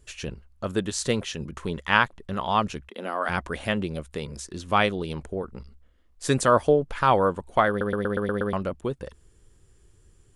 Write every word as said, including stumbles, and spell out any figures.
question of the distinction between act and object in our apprehending of things is vitally important, since our whole power of acquiring bound up with it.